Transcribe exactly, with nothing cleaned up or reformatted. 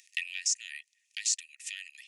And last night, I stole it finally.